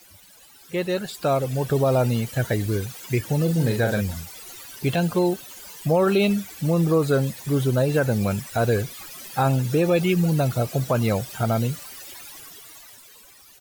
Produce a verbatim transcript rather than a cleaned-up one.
गेदेर स्टार मटोबालानि थाखायबो बेखौनो बुंनाय जादोंमोन। बिथांखौ मर्लिन मुनरोजों रुजुनाय जादोंमोन आरो आं बेबायदि मुंदांखा कम्पानियाव थानानै